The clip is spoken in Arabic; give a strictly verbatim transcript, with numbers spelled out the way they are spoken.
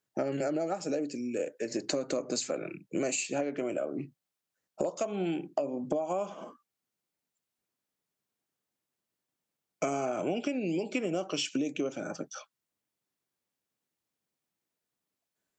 من احسن لعيبه التوب بس فعلا ماشي حاجه جميله قوي. رقم أربعة آه ممكن ممكن نناقش بليك جريفن على فكره.